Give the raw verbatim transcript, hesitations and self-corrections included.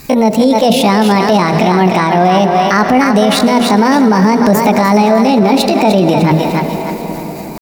નથી કે શા માટે આક્રમણકારોએ આપણા દેશના તમામ મહાન પુસ્તકાલયોને નષ્ટ કરી દીધા.